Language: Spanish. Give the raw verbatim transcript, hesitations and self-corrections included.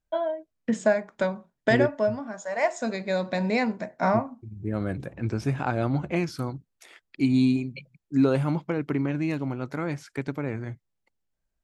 Exacto. Pero podemos hacer eso que quedó pendiente. ¿Ah? Definitivamente. Entonces hagamos eso y lo dejamos para el primer día como la otra vez. ¿Qué te parece?